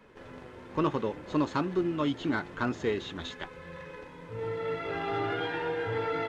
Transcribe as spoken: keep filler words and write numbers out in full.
このほどそのさんぶんのいちが完成しました。